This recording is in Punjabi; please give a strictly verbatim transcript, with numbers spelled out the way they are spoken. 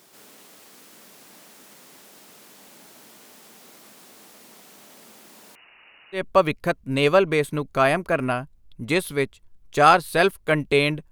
ਦੇ ਭਵਿੱਖਤ ਨੇਵਲ ਬੇਸ ਨੂੰ ਕਾਇਮ ਕਰਨਾ, ਜਿਸ ਵਿੱਚ ਚਾਰ ਸੈਲਫ ਕੰਟੇਨਡ